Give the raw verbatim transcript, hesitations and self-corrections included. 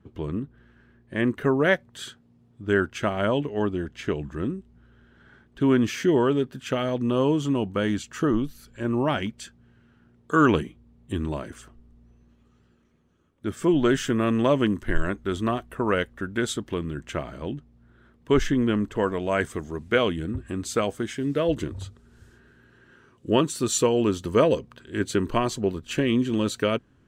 discipline and correct their child or their children to ensure that the child knows and obeys truth and right early in life. The foolish and unloving parent does not correct or discipline their child, pushing them toward a life of rebellion and selfish indulgence. Once the soul is developed, it's impossible to change unless God